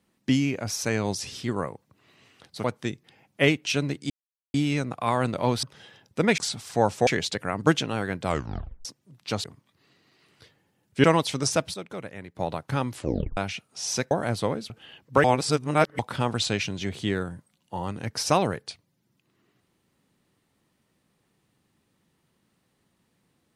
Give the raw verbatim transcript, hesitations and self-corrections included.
be a sales hero. So what the H and the E and the R and the O, the mix for four. Sure, stick around. Bridget and I are going to dive just. If you don't know what's for this episode, go to andy paul dot com slash six. Or as always, break all the conversations you hear on Accelerate.